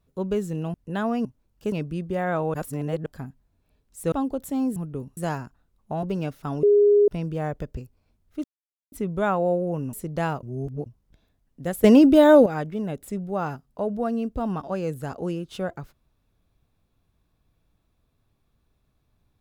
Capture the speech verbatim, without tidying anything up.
obezi no na wen kenya bibiara o hasen na doka se pankoten hodo za on benya fan pen biara pepe fiti bra wo wo no sida wo da seni biara wo adwena tibu a obo nyimpa ma oyeza oyechir af